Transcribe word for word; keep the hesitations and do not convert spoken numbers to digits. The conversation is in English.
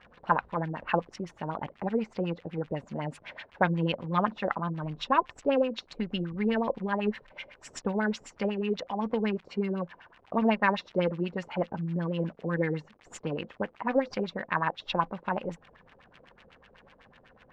platform that helps you sell at every stage of your business, from the launch your online shop stage to the real life store stage, all the way to, oh my gosh, did we just hit a million orders stage? Whatever stage you're at, Shopify is